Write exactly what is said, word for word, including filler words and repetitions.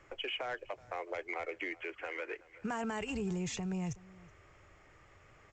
aztán meg már a gyűjtő szenvedély. Már-már irigylésre mélt.